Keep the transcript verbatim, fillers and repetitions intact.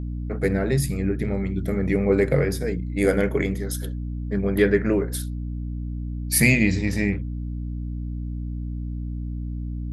los penales y en el último minuto metió un gol de cabeza y, y ganó el Corinthians el, el Mundial de Clubes. Sí, sí, sí.